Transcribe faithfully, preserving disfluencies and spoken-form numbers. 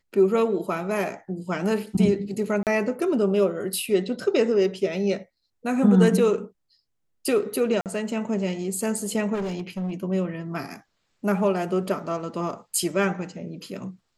比如说五环外，五环的地地方，大家都根本都没有人去，就特别特别便宜，那恨不得就、嗯、就就两三千块钱一三四千块钱一平米都没有人买，那后来都涨到了多少几万块钱一平。